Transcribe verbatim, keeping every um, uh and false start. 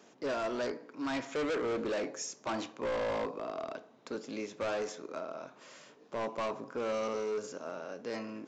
Yeah, like my favorite would be like SpongeBob, uh, Totally Spies, uh, Powerpuff Girls, uh, then